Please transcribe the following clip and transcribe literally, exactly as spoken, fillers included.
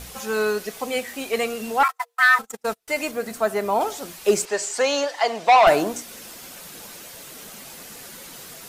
des premiers cris et l'émoi, cette œuvre terrible du troisième ange, is to seal and bind